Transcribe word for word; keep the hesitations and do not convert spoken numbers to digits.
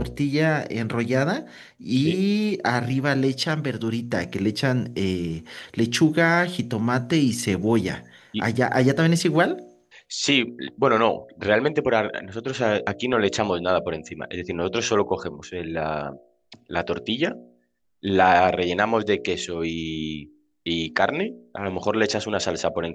tortilla enrollada Sí. y arriba le echan verdurita, que le echan eh, lechuga, jitomate y cebolla. Y, ¿Allá, allá también es igual? sí, bueno, no, realmente por ar- nosotros a- aquí no le echamos nada por encima. Es decir, nosotros solo cogemos eh, la, la tortilla, la rellenamos de queso y, y carne, a lo mejor le echas una salsa por encima